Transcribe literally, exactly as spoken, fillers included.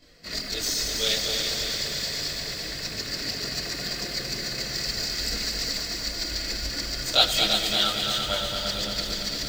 Stop shooting now.